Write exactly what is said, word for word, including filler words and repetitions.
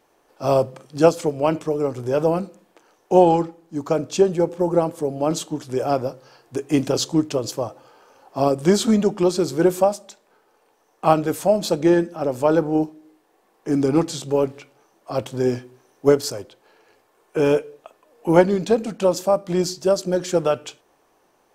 uh, just from one program to the other one, or you can change your program from one school to the other, the inter-school transfer. Uh, this window closes very fast, and the forms again are available in the notice board at the website. Uh, when you intend to transfer, please just make sure that